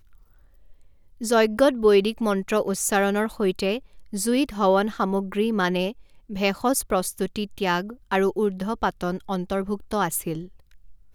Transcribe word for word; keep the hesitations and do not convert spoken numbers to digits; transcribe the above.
যজ্ঞত বৈদিক মন্ত্ৰ উচ্চাৰণৰ সৈতে জুইত হৱন সামগ্ৰী মানে ভেষজ প্ৰস্তুতি ত্যাগ আৰু ঊৰ্ধ্বপাতন অন্তৰ্ভুক্ত আছিল।